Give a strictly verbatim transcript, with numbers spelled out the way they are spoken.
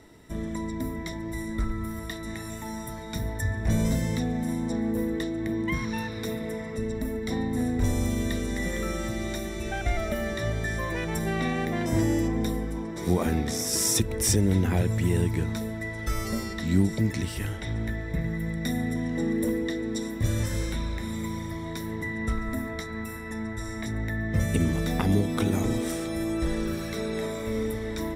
Wo ein siebzehneinhalbjähriger Jugendlicher im Amoklauf